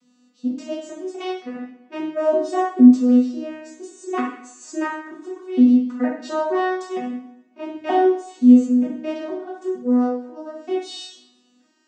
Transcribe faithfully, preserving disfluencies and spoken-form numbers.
He takes up his anchor and rolls up until he hears the snap, snap of the greedy perch all around him, and knows he is in the middle of the whirlpool of fish.